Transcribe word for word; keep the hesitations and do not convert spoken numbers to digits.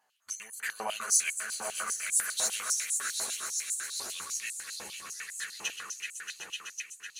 North Carolina